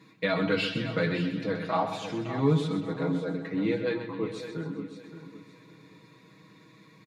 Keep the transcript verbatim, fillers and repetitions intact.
Er unterschrieb bei den Vitagraph Studios und begann seine Karriere in Kurzfilmen.